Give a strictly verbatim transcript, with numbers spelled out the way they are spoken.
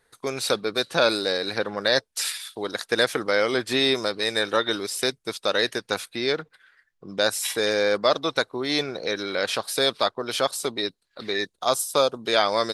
تكون سببتها ال- الهرمونات والاختلاف البيولوجي ما بين الراجل والست في طريقة التفكير. بس آه، برضو تكوين الشخصية بتاع كل شخص بيت- بيتأثر بعوامل